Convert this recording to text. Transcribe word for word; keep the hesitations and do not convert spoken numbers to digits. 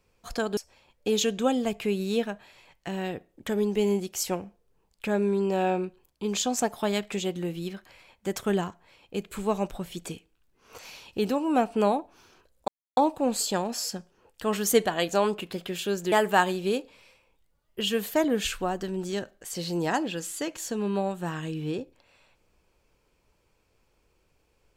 porteur de et je dois l'accueillir euh, comme une bénédiction, comme une, euh, une chance incroyable que j'ai de le vivre, d'être là et de pouvoir en profiter. Et donc maintenant, en conscience, quand je sais par exemple que quelque chose de génial va arriver, je fais le choix de me dire « c'est génial, je sais que ce moment va arriver ».